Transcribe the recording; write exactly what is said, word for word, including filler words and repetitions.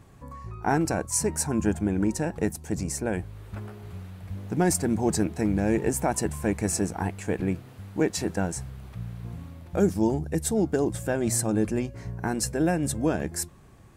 And at six hundred millimeters, it's pretty slow. The most important thing though is that it focuses accurately, which it does. Overall, it's all built very solidly and the lens works,